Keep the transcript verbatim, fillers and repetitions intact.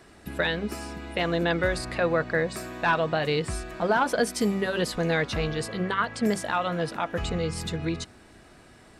Friends, family members, co-workers, battle buddies, allows us to notice when there are changes and not to miss out on those opportunities to reach